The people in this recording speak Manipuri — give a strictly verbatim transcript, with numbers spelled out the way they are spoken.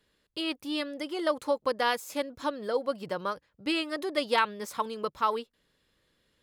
ꯑꯦ. ꯇꯤ. ꯑꯦꯝ.ꯗꯒꯤ ꯂꯧꯊꯣꯛꯄꯗ ꯁꯦꯟꯐꯝ ꯂꯧꯕꯒꯤꯗꯃꯛ ꯕꯦꯡꯛ ꯑꯗꯨꯗ ꯌꯥꯝꯅ ꯁꯥꯎꯅꯤꯡꯕ ꯐꯥꯎꯏ ꯫